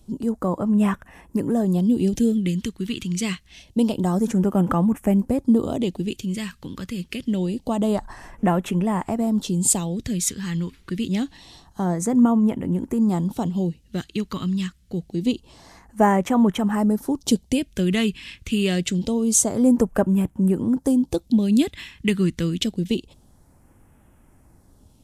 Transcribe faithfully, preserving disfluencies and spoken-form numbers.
những yêu cầu âm nhạc, những lời nhắn nhủ yêu thương đến từ quý vị thính giả. Bên cạnh đó thì chúng tôi còn có một fanpage nữa để quý vị thính giả cũng có thể kết nối qua đây ạ. Đó chính là ép em chín sáu Thời sự Hà Nội quý vị nhé. À, rất mong nhận được những tin nhắn phản hồi và yêu cầu âm nhạc của quý vị. Và trong một trăm hai mươi phút trực tiếp tới đây thì chúng tôi sẽ liên tục cập nhật những tin tức mới nhất để gửi tới cho quý vị.